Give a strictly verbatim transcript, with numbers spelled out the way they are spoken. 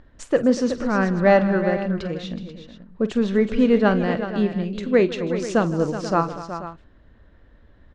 that Missus Prime read her recantation, which was repeated on that evening to Rachel with some little softness.